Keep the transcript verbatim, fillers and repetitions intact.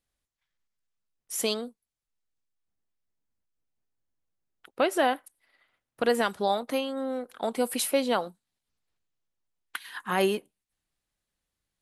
Sim, pois é. Por exemplo, ontem, ontem eu fiz feijão. Aí,